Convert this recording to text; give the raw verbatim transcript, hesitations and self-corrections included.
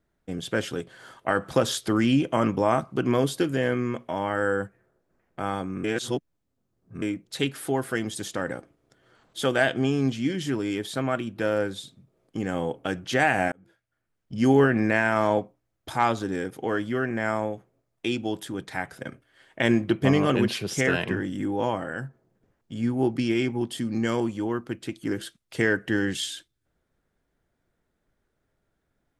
especially, are plus three on block, but most of them are um, they take four frames to start up. So that means usually if somebody does, you know, a jab, you're now positive or you're now able to attack them. And depending Oh, on which character interesting. you are, you will be able to know your particular s- character's